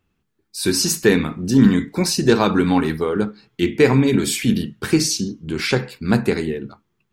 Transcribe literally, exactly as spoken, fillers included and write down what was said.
Ce système diminue considérablement les vols et permet le suivi précis de chaque matériel.